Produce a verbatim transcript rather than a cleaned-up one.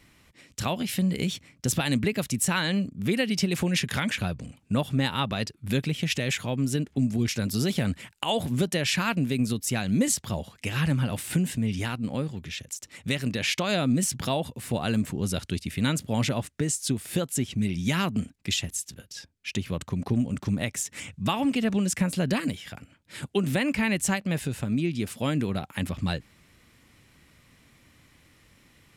Traurig finde ich, dass bei einem Blick auf die Zahlen weder die telefonische Krankschreibung noch mehr Arbeit wirkliche Stellschrauben sind, um Wohlstand zu sichern. Auch wird der Schaden wegen sozialem Missbrauch gerade mal auf fünf Milliarden Euro geschätzt, während der Steuermissbrauch, vor allem verursacht durch die Finanzbranche, auf bis zu vierzig Milliarden geschätzt wird. Stichwort Cum-Cum und Cum-Ex. Warum geht der Bundeskanzler da nicht ran? Und wenn keine Zeit mehr für Familie, Freunde oder einfach mal